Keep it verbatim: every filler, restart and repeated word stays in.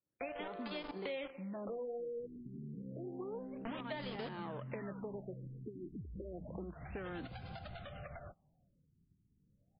Muy cálido.